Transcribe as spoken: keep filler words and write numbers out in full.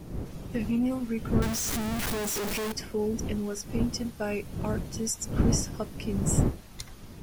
The vinyl record sleeve was a gatefold and was painted by artist Chris Hopkins.